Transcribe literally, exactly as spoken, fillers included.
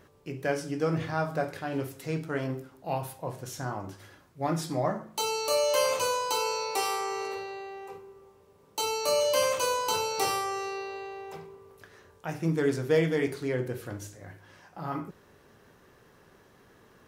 It does, you don't have that kind of tapering off of the sound. Once more. I think there is a very, very clear difference there. Um,